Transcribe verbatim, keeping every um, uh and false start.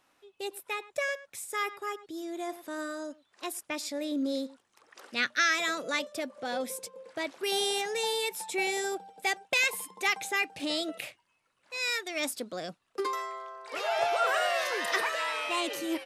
It's that ducks are quite beautiful, especially me. Now, I don't like to boast, but really it's true. The best ducks are pink. Eh, the rest are blue. Thank you.